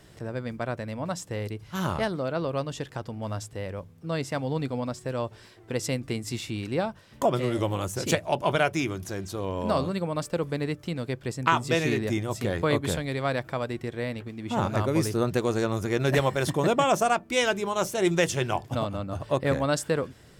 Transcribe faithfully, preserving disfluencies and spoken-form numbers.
che l'aveva imparata nei monasteri, ah. e allora loro hanno cercato un monastero. Noi siamo l'unico monastero presente in Sicilia. Come eh, l'unico monastero? Sì. Cioè operativo in senso... No, l'unico monastero benedettino che è presente ah, in Sicilia. Benedettino, ok. Sì, poi okay. bisogna arrivare a Cava dei Tirreni, quindi vicino ah, a Napoli. Ecco, visto tante cose che, non, che noi diamo per scontate. Ma la sarà piena di monasteri, invece no. No, no, no. Okay. È un monastero